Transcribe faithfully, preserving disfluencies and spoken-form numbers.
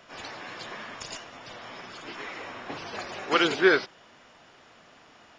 What is this?